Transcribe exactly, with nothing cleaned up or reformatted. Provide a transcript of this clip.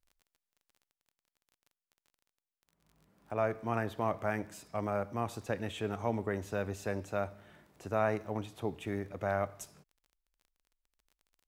Hello, my name is Mark Banks. I'm a Master Technician at Holmer Green Service Centre. Today I want to talk to you about